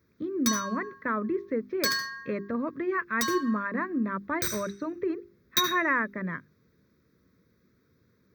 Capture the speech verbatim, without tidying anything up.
ᱤᱧ ᱱᱟᱣᱟᱱ ᱠᱟᱹᱣᱰᱤ ᱥᱮᱪᱮᱫ ᱮᱛᱚᱦᱚᱵ ᱨᱮᱭᱟᱜ ᱟᱹᱰᱤ ᱢᱟᱨᱟᱝ ᱱᱟᱯᱟᱭ ᱚᱨᱥᱚᱝ ᱛᱮᱧ ᱦᱟᱦᱟᱲᱟ ᱟᱠᱟᱱᱟ ᱾